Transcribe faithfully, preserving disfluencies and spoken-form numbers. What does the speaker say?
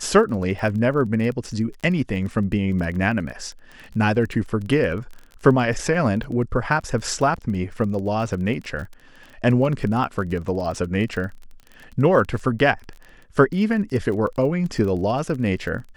certainly have never been able to do anything from being magnanimous, neither to forgive, for my assailant would perhaps have slapped me from the laws of nature, and one cannot forgive the laws of nature, nor to forget, for even if it were owing to the laws of nature,